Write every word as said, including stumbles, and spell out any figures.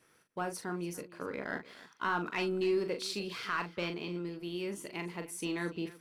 was her music career. Um, I knew that she had been in movies and had seen her before.